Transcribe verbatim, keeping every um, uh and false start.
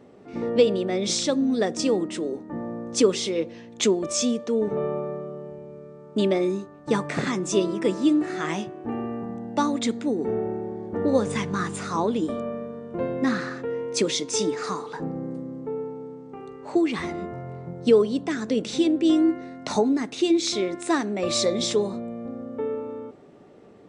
为你们生了救主，就是主基督。你们要看见一个婴孩，包着布，卧在马槽里，那就是记号了。忽然，有一大队天兵同那天使赞美神说：